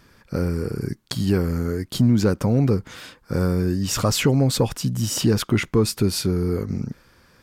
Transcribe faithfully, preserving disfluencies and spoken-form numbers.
euh, qui, euh, qui nous attendent. Euh, il sera sûrement sorti d'ici à ce que je poste ce,